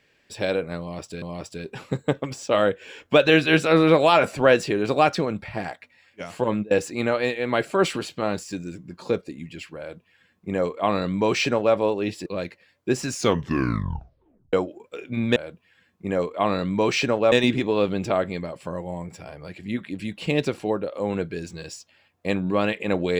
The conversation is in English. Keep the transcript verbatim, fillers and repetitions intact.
just had it and I lost it. Lost it. I'm sorry, but there's there's there's a lot of threads here. There's a lot to unpack yeah. from this. You know, in, in my first response to the, the clip that you just read, you know, on an emotional level, at least, like this is something. You know, you know, on an emotional level, many people have been talking about for a long time. Like if you if you can't afford to own a business and run it in a way